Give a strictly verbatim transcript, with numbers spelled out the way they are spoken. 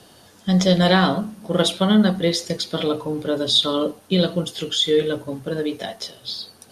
En general, corresponen a préstecs per la compra de sòl i la construcció i la compra d'habitatges.